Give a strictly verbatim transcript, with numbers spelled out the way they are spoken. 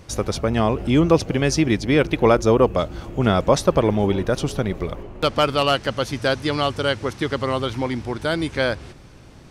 Estat espanyol i un dels primers híbrids biarticulats a Europa, una aposta per la mobilitat sostenible. A part de la capacitat, hi ha una altra qüestió que per nosaltres és molt important i que